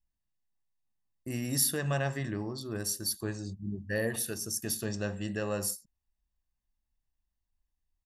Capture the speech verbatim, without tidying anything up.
E isso é maravilhoso, essas coisas do universo, essas questões da vida, elas